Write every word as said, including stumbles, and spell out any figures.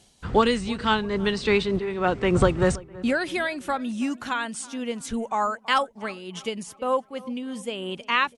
What is UConn administration doing about things like this? You're hearing from UConn students who are outraged and spoke with NewsAid after